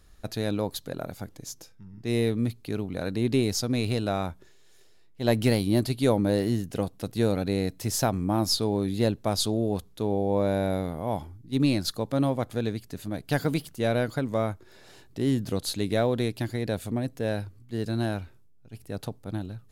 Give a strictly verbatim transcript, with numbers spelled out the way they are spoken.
Jag tror jag är lagspelare faktiskt. Mm. Det är mycket roligare. Det är det som är hela, hela grejen tycker jag med idrott. Att göra det tillsammans och hjälpas åt. Och, ja, gemenskapen har varit väldigt viktig för mig. Kanske viktigare än själva det idrottsliga. Och det kanske är därför man inte blir den här riktiga toppen heller.